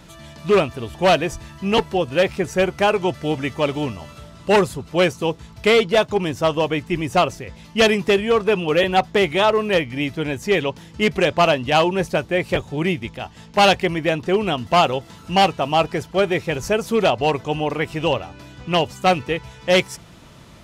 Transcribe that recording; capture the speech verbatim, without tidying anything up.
durante los cuales no podrá ejercer cargo público alguno. Por supuesto que ella ha comenzado a victimizarse y al interior de Morena pegaron el grito en el cielo y preparan ya una estrategia jurídica para que mediante un amparo Marta Márquez pueda ejercer su labor como regidora. No obstante, ex